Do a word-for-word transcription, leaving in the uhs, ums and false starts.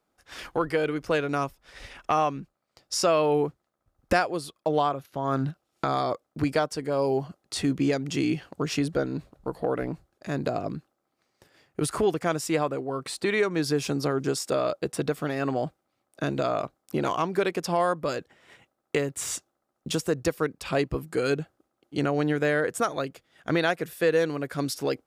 we're good. We played enough. Um, so that was a lot of fun. Uh, we got to go to B M G where she's been recording, and um, it was cool to kind of see how that works. Studio musicians are just, uh, it's a different animal. And, uh, you know, I'm good at guitar, but it's just a different type of good. You know, when you're there, it's not like, I mean, I could fit in when it comes to like